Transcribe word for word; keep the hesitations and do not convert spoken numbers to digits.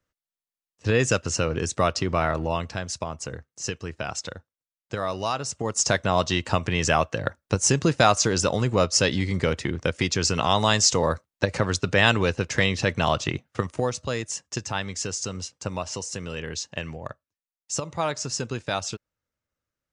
Today's episode is brought to you by our longtime sponsor, SimpliFaster. There are a lot of sports technology companies out there, but SimpliFaster is the only website you can go to that features an online store that covers the bandwidth of training technology, from force plates to timing systems to muscle simulators and more. Some products of SimpliFaster